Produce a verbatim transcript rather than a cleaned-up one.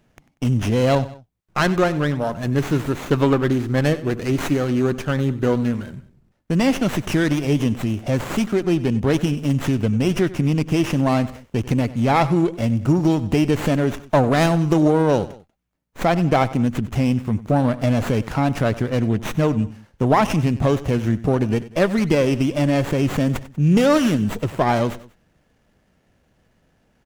in jail. I'm Glenn Greenwald, and this is the Civil Liberties Minute with A C L U attorney Bill Newman. The National Security Agency has secretly been breaking into the major communication lines that connect Yahoo and Google data centers around the world. Citing documents obtained from former N S A contractor Edward Snowden, the Washington Post has reported that every day the N S A sends millions of files